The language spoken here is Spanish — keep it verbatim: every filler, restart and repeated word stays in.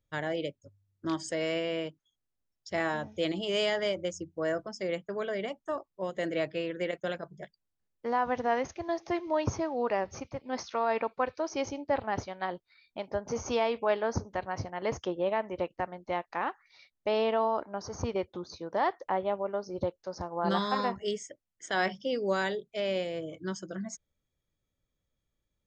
Para directo. No sé, o sea, ¿tienes idea de, de si puedo conseguir este vuelo directo o tendría que ir directo a la capital? La verdad es que no estoy muy segura. Sí te- nuestro aeropuerto sí es internacional, entonces sí hay vuelos internacionales que llegan directamente acá, pero no sé si de tu ciudad haya vuelos directos a No, Guadalajara. y s- sabes que igual eh, nosotros